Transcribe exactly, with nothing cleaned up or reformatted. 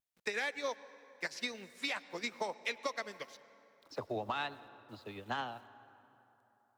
Terario, que ha sido un fiasco, dijo el Coca Mendoza. Se jugó mal, no se vio nada.